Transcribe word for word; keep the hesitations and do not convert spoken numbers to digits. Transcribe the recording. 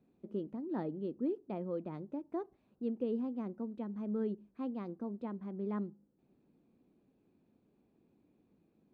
thực hiện thắng lợi nghị quyết Đại hội Đảng các cấp nhiệm kỳ hai nghìn không trăm hai mươi đến hai nghìn không trăm hai mươi lăm.